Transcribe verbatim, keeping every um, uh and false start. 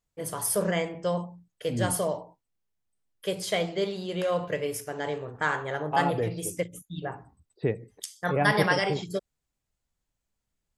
ne so, a Sorrento, che già Mm. so che c'è il delirio, preferisco andare in montagna. La Ah, montagna è beh, più sì, dispersiva. sì. La E montagna anche magari perché ci sono